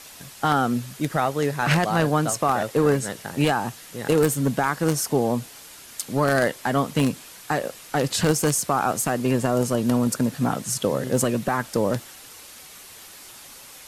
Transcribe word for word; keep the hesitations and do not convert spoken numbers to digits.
Um, you probably had. I had my one spot. It was yeah, yeah. It was in the back of the school, where I don't think I I chose this spot outside because I was like, no one's gonna come out of this door. It was like a back door.